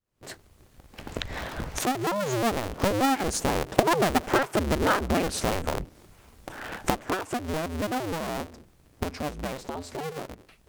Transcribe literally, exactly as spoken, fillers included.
For those women who were enslaved, remember, the prophet did not bring slavery. The prophet lived in a world which was based on slavery.